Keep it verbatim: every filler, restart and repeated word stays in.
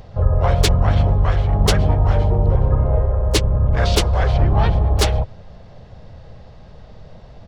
Wifey, wifey, wifey, wifey, wifey. That's your wifey, wifey, wifey.